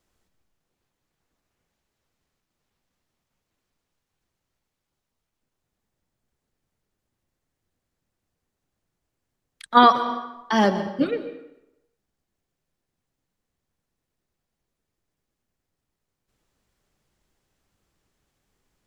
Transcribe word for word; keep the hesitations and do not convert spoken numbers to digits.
Oh, ah bon?